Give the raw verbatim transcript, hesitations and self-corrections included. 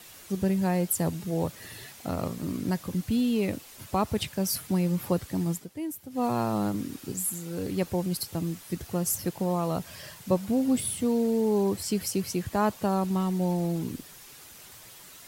зберігається, або на компі, папочка з моїми фотками з дитинства. З, я повністю там відкласифікувала бабусю, всіх-всіх-всіх, тата, маму,